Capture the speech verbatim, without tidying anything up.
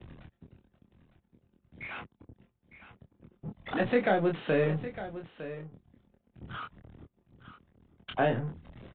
I think I would say. I think I would say. I.